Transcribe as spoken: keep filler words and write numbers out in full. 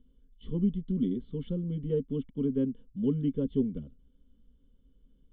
ছবিটি তুলে সোশ্যাল মিডিয়ায় পোস্ট করে দেন মল্লিকা চোংদার।